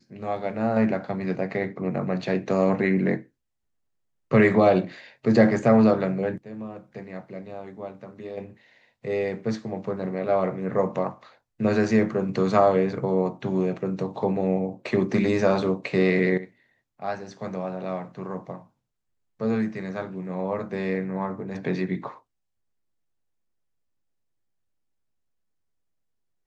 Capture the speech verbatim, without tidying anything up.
no haga nada y la camiseta quede con una mancha y todo horrible. Pero igual, pues ya que estamos hablando del tema, tenía planeado igual también, eh, pues como ponerme a lavar mi ropa. No sé si de pronto sabes o tú de pronto cómo, qué utilizas o qué haces cuando vas a lavar tu ropa. Pues o si tienes algún orden o algo en específico.